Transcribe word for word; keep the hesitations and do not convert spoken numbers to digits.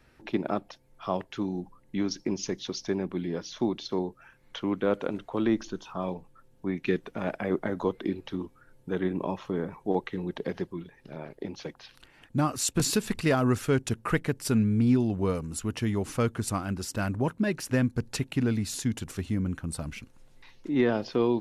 looking at how to use insects sustainably as food. So through that and colleagues, that's how we get. Uh, I I got into the realm of uh, working with edible uh, insects. Now, specifically, I refer to crickets and mealworms, which are your focus, I understand. What makes them particularly suited for human consumption? Yeah, so